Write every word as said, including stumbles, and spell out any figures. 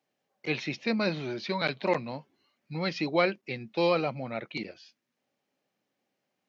El sistema de sucesión al trono no es igual en todas las monarquías.